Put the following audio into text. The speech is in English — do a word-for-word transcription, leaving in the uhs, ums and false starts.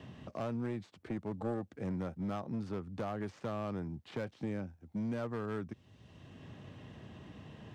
unreached people group in the mountains of Dagestan and Chechnya have never heard the